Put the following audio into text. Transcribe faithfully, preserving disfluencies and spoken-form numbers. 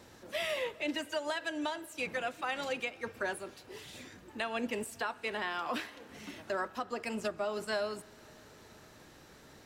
In just eleven months, you're gonna finally get your present. No one can stop you now. The Republicans are bozos.